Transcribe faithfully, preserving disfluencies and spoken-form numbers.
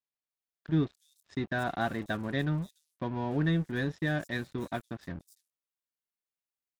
Cruz cita a Rita Moreno como una influencia en su actuación.